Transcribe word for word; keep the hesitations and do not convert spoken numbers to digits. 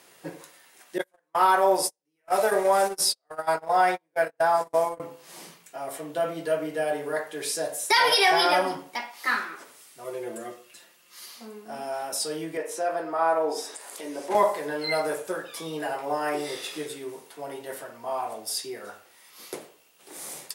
different models. The other ones are online. You've got to download uh, from w w w dot erector sets dot com. w w w dot com. Don't interrupt. Uh, so you get seven models in the book and then another thirteen online, which gives you twenty different models here.